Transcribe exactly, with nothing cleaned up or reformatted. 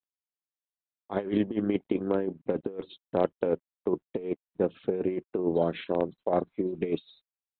I will be meeting my brother's daughter to take the ferry to Vashon for few days.